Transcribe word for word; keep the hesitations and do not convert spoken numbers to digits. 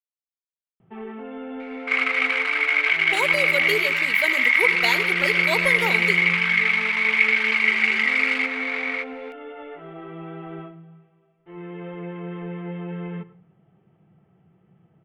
పోటీ వడ్డీ రేట్లు ఇవ్వనందుకు బ్యాంకుపై కోపంగా ఉంది.